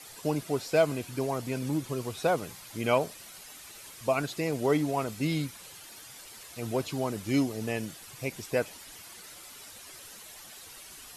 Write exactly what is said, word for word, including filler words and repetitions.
twenty-four seven if you don't want to be in the mood twenty-four seven, you know? But understand where you want to be and what you want to do, and then take the steps